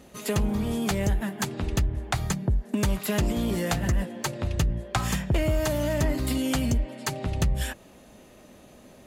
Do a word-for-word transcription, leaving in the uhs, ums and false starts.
Taumia, nitalia, eti